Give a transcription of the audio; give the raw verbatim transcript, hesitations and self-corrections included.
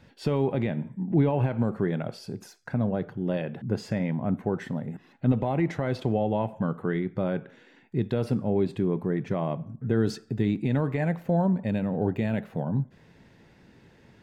So again, we all have mercury in us. It's kind of like lead, the same, unfortunately. And the body tries to wall off mercury, but it doesn't always do a great job. There's the inorganic form and an organic form.